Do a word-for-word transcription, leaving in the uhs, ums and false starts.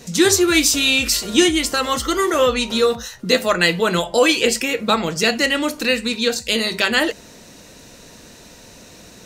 Yo soy Basics y hoy estamos con un nuevo vídeo de Fortnite. Bueno, hoy es que, vamos, ya tenemos tres vídeos en el canal.